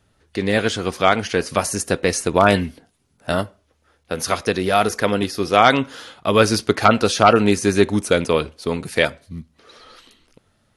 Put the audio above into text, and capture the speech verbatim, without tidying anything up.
generischere Fragen stellst, was ist der beste Wein? Ja, dann sagt er dir, ja, das kann man nicht so sagen, aber es ist bekannt, dass Chardonnay sehr, sehr gut sein soll, so ungefähr.